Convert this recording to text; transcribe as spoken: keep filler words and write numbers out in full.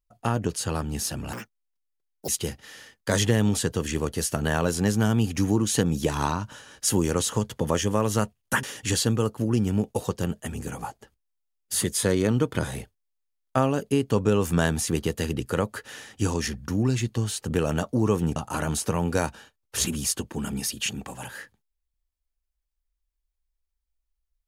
a docela mě semle. Jistě, každému se to v životě stane, ale z neznámých důvodů jsem já svůj rozchod považoval za tak, že jsem byl kvůli němu ochoten emigrovat. Sice jen do Prahy, ale i to byl v mém světě tehdy krok, jehož důležitost byla na úrovni Armstronga při výstupu na měsíční povrch.